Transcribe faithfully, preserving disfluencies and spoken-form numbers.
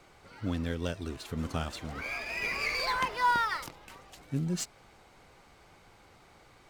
when they're let loose from the classroom. In this